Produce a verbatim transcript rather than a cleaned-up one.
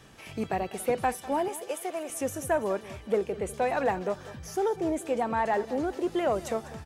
Y para que sepas cuál es ese delicioso sabor del que te estoy hablando, solo tienes que llamar al uno, ocho ocho ocho,